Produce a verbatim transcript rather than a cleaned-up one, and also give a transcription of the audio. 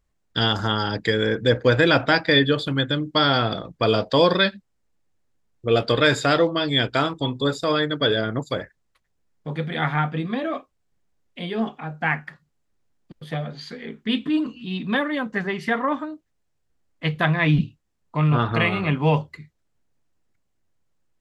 Ajá, que de- después del ataque ellos se meten para la torre, para la torre de Saruman y acaban con toda esa vaina para allá, ¿no fue? Porque, pri- ajá, primero ellos atacan. O sea, se- Pippin y Merry antes de irse a Rohan están ahí, con los Krem en el Ajá, bosque.